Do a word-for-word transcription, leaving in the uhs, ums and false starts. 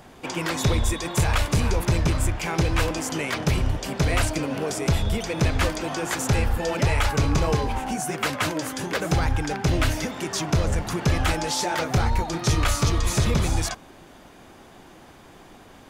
Making his way to the top, he often gets a comment on his name. People keep asking him, was it given that birth or does it stand for an acronym? No, he's living proof, let him rock in the booth. He'll get you buzzing quicker than a shot of vodka with juice. Juice. Him in this